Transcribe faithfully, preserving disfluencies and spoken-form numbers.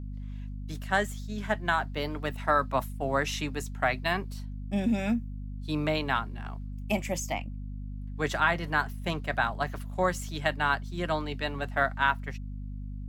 because he had not been with her before she was pregnant, mm-hmm. he may not know. Interesting. Which I did not think about. Like, of course, he had not, he had only been with her after she